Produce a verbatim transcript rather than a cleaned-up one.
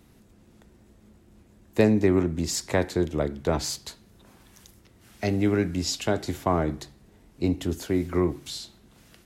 Then they will be scattered like dust, and you will be stratified into three groups.